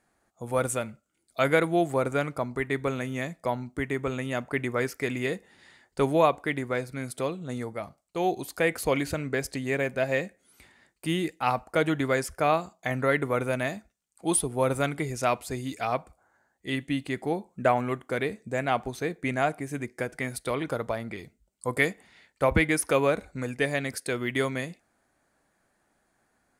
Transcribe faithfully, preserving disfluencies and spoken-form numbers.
Version, अगर वो version compatible नहीं है कंपेटेबल नहीं है आपके डिवाइस के लिए, तो वो आपके डिवाइस में इंस्टॉल नहीं होगा। तो उसका एक सॉल्यूशन बेस्ट ये रहता है कि आपका जो डिवाइस का एंड्रॉयड वर्जन है उस वर्जन के हिसाब से ही आप एपीके को डाउनलोड करें, देन आप उसे बिना किसी दिक्कत के इंस्टॉल कर पाएंगे। ओके, टॉपिक इज कवर, मिलते हैं नेक्स्ट वीडियो में।